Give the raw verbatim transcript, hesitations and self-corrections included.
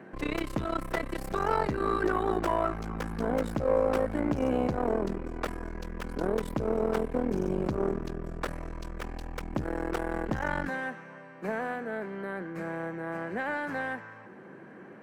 Ты чувствуешь свою любовь. Знай, что это не он. Знай, что это не он. На-на-на-на, на-на-на-на-на-на.